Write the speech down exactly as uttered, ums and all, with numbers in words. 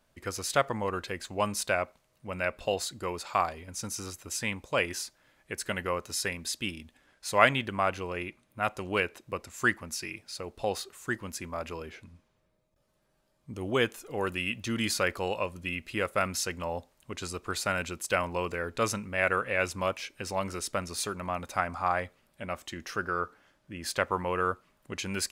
because the stepper motor takes one step when that pulse goes high, and since this is the same place, it's going to go at the same speed. So I need to modulate not the width, but the frequency, so pulse frequency modulation. The width, or the duty cycle of the P F M signal, which is the percentage that's down low there, doesn't matter as much as long as it spends a certain amount of time high, enough to trigger the stepper motor, which in this